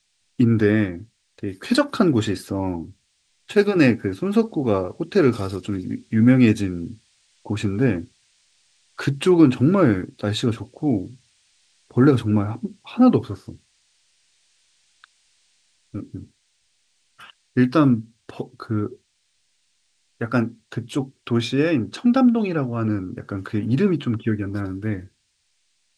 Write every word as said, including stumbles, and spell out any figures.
인데 되게 쾌적한 곳이 있어. 최근에 그 손석구가 호텔을 가서 좀 유- 유명해진 곳인데 그쪽은 정말 날씨가 좋고 벌레가 정말 한- 하나도 없었어. 응, 응. 일단 버- 그 약간 그쪽 도시에 청담동이라고 하는 약간 그 이름이 좀 기억이 안 나는데